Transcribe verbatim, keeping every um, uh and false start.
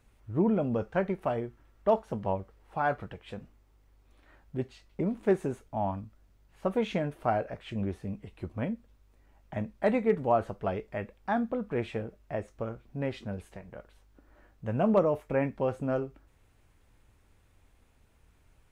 Rule number thirty-five talks about fire protection, which emphasizes on sufficient fire extinguishing equipment and adequate water supply at ample pressure as per national standards. The number of trained personnel